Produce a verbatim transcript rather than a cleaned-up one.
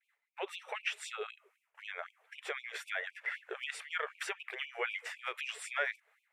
Вот захочется, блин, Путина не станет, весь мир, все будут на него валить, это же сценарий.